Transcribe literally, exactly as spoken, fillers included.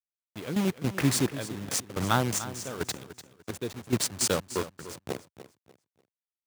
The only conclusive evidence of a man's sincerity is that he gives himself for a principle.